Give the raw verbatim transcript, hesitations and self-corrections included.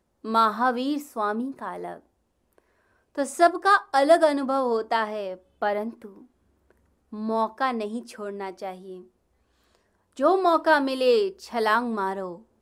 महावीर स्वामी का अलग। तो सबका अलग अनुभव होता है, परंतु मौका नहीं छोड़ना चाहिए। जो मौका मिले छलांग मारो,